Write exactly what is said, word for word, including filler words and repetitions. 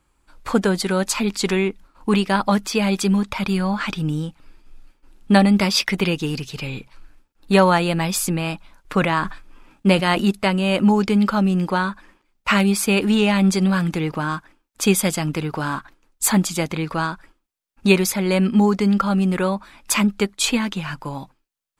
포도주로 찰 줄을 우리가 어찌 알지 못하리요 하리니 너는 다시 그들에게 이르기를 여호와의 말씀에 보라 내가 이 땅의 모든 거민과 다윗의 위에 앉은 왕들과 제사장들과 선지자들과 예루살렘 모든 거민으로 잔뜩 취하게 하고